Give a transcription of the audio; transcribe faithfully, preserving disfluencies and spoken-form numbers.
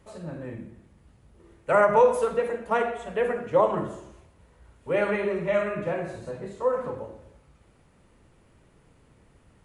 in the New. There are books of different types and different genres. We're reading here in Genesis, a historical book.